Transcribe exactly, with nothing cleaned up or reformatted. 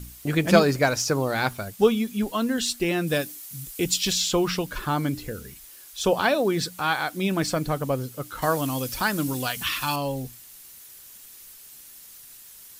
You can tell you, he's got a similar affect. Well, you, you understand that it's just social commentary. So I always, I, me and my son talk about this, uh, Carlin all the time, and we're like, how